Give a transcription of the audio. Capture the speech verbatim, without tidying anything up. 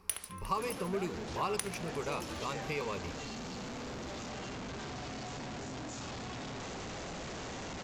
భావే తమ్ముడు బాలకృష్ణ కూడా గాంధేయవాది.